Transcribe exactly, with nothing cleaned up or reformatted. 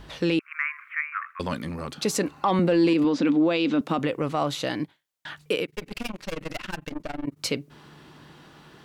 completely mainstream. A lightning rod. Just an unbelievable sort of wave of public revulsion. It, it became clear that it had been done to